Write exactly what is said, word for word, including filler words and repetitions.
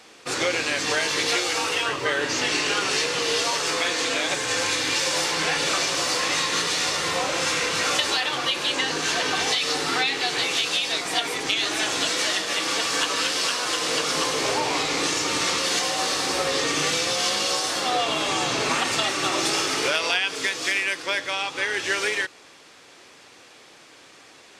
It's good in that Brad McEwen repaired. Mention that. Because I don't think he does. I don't think Brad does anything either except for dance and looks at it. The lamps continue to click off. There's your leader.